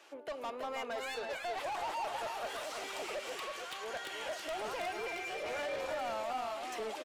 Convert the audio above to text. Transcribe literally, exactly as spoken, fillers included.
꿀떡맘맘의 말씀. 너무 재밌어. 재밌어.